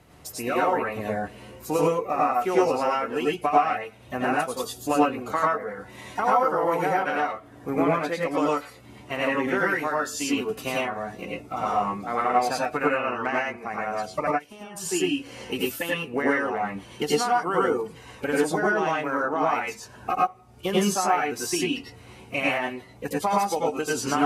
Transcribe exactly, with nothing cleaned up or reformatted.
the O-ring here, flu, uh, fuel is allowed to leak by, and then that's what's flooding the carburetor. However, when we have it out, we want to take a look, and it'll be very hard to see with the camera. Um, I would almost have to put it under magnifying glass, but I can see a faint wear line. It's not grooved, but it's a wear line where it rides up inside the seat, and it's possible that this is not